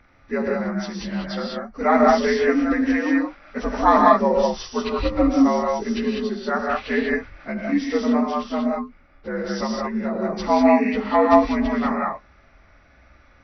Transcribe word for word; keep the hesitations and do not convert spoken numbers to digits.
The other man seemed to answer. Could I mistake him, think you? If a crowd of ghosts were to put themselves into his exact cave and feasted amongst them, there is something that would tell me how to point him out.